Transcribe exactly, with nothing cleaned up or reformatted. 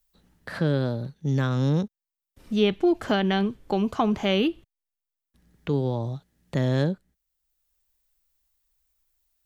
khả năng, 也不可能 cũng không thể. 夺得